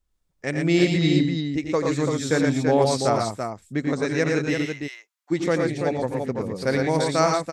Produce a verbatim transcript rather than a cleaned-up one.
And maybe TikTok just wants to sell you more stuff. Because at the end of the day, which one is more profitable? Selling more stuff